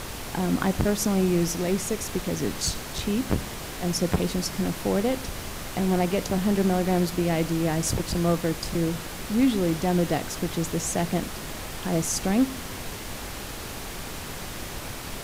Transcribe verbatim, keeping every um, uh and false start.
Um, I personally use Lasix because it's cheap, and so patients can afford it. And when I get to one hundred milligrams B I D, I switch them over to usually Demodex, which is the second highest strength.